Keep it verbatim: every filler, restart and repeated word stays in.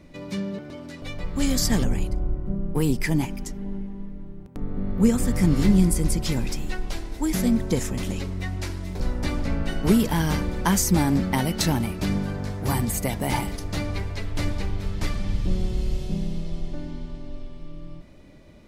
We accelerate. We connect. We offer convenience and security. We think differently. We are Assmann Electronic. One step ahead.